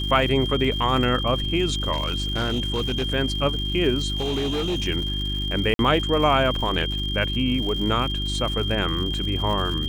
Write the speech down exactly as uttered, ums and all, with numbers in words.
fighting for the honor of his cause and for the defense of his holy religion, and they might rely upon it that he would not suffer them to be harmed.